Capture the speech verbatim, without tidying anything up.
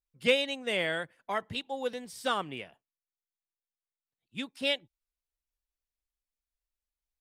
gaining there are people with insomnia. You can't